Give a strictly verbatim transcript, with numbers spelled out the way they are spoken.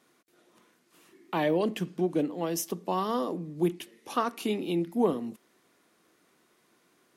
I want to book an oyster bar with parking in Guam.